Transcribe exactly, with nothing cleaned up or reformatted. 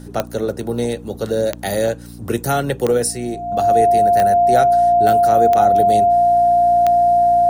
පත් කරලා තිබුණේ. මොකද ඇය බ්‍රිතාන්‍ය පුරවැසි භාවයේ තියෙන තැනැත්තියක්. ලංකාවේ පාර්ලිමේන්තු